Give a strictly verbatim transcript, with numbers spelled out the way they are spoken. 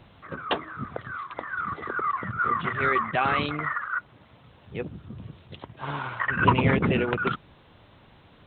Did you hear it dying? Yep. I'm getting irritated with this.